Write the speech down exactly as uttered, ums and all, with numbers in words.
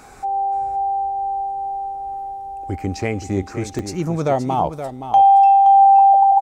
We can change the acoustics even with our mouth.